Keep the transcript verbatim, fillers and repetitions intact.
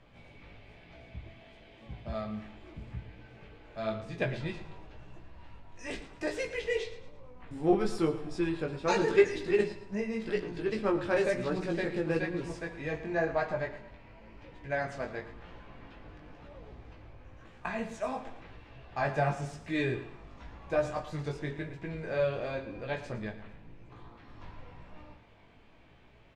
Ähm. Ähm, sieht er mich nicht? Der sieht mich nicht! Wo bist du? Ich sehe dich gerade nicht. Warte, dreh, ich dreh dich. Nee, nee, dreh, dreh dich mal im Kreis. Ich muss weg, ich muss weg, ich muss weg. Ja, ich bin da weiter weg. Ich bin da ganz weit weg. Als ob! Alter, das ist Skill. Das ist absolut das Skill. Ich bin, ich bin äh, rechts von dir.